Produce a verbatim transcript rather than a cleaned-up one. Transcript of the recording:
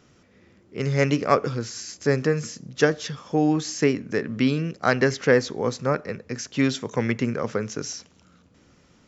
in handing out her sentence Judge Ho said that being under stress was not an excuse for committing the offences